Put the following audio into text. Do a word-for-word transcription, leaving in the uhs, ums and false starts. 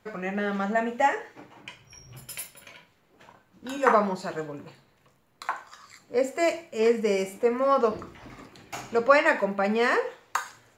Voy a poner nada más la mitad y lo vamos a revolver. Este es de este modo. Lo pueden acompañar